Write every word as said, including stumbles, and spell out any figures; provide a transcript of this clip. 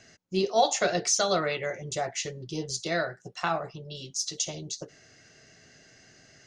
The Ultra Accelerator injection gives Derek the power he needs to change the